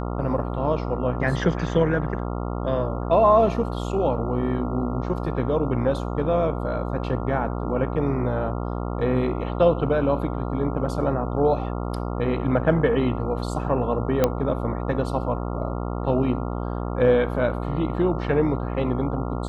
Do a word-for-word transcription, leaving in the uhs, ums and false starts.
انا ما رحتهاش والله يعني بس. شفت الصور اللي قبل كده؟ اه. اه اه شفت الصور و- و- وشفت تجارب الناس وكده ف- فاتشجعت، ولكن آه، آه، احتوت بقى اللي هو فكره اللي انت مثلا هتروح آه، المكان بعيد، هو في الصحراء الغربيه وكده، فمحتاجه سفر آه، طويل. آه، ففي في اوبشنين متاحين اللي انت ممكن